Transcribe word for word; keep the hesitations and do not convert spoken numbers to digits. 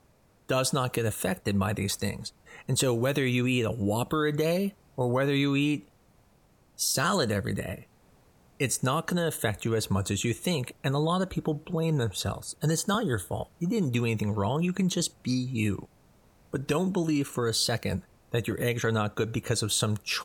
does not get affected by these things. And so whether you eat a Whopper a day or whether you eat salad every day, it's not going to affect you as much as you think. And a lot of people blame themselves. And it's not your fault. You didn't do anything wrong. You can just be you. But don't believe for a second that your eggs are not good because of some